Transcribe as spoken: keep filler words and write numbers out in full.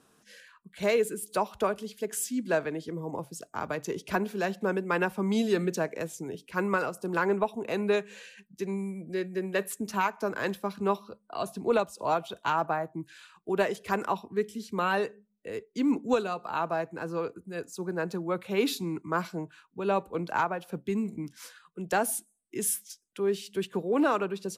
okay, es ist doch deutlich flexibler, wenn ich im Homeoffice arbeite. Ich kann vielleicht mal mit meiner Familie Mittag essen. Ich kann mal aus dem langen Wochenende den, den, den letzten Tag dann einfach noch aus dem Urlaubsort arbeiten. Oder ich kann auch wirklich mal äh, im Urlaub arbeiten, also eine sogenannte Workation machen, Urlaub und Arbeit verbinden. Und das ist durch durch Corona oder durch das